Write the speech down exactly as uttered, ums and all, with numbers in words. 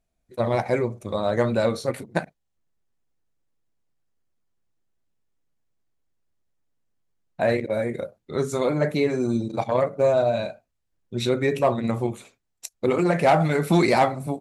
بتعملها حلو، بتبقى جامدة أوي الصراحة. أيوه أيوه، بس بقول لك إيه الحوار ده، مش راضي يطلع من نافوخ. بقول لك يا عم فوق، يا عم فوق.